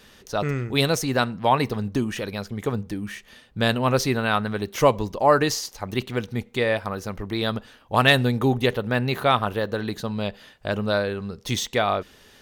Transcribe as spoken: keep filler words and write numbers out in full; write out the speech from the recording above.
Så att mm. å ena sidan var han lite av en douche, eller ganska mycket av en douche. Men å andra sidan är han en väldigt troubled artist. Han dricker väldigt mycket, han har liksom problem. Och han är ändå en godhjärtad människa. Han räddade liksom eh, de där de tyska